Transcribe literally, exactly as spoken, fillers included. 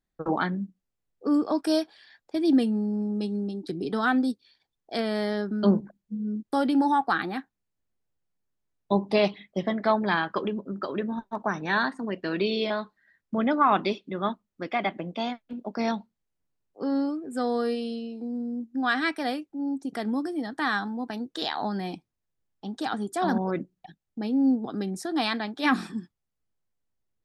đồ ăn. Ừ, ô kê. Thế thì mình mình mình chuẩn bị đồ ăn đi. Ờm, Ừ, tôi đi mua hoa quả nhá. ok. Thế phân công là cậu đi mu- cậu đi mua hoa quả nhá, xong rồi tớ đi ờ, mua nước ngọt đi, được không? Với cả đặt bánh kem, ok không? Ừ, rồi ngoài hai cái đấy thì cần mua cái gì nữa ta? Mua bánh kẹo này. Bánh kẹo thì chắc là Ôi, mấy bọn mình suốt ngày ăn bánh kẹo.